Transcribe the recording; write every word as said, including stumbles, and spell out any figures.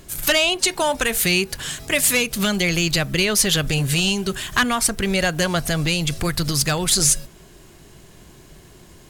frente com o prefeito, prefeito Vanderlei de Abreu, seja bem-vindo, a nossa primeira dama também de Porto dos Gaúchos,